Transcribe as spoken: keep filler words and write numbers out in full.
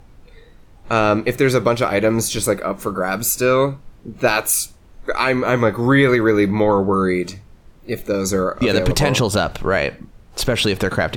Um, if there's a bunch of items just like up for grabs still, that's I'm I'm like really really more worried if those are available. Yeah, the potential's up, right? Especially if they're crafting